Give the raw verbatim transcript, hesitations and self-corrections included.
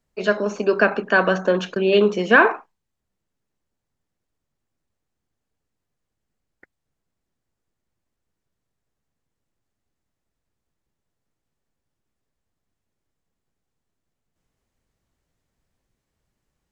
Você já conseguiu captar bastante clientes já?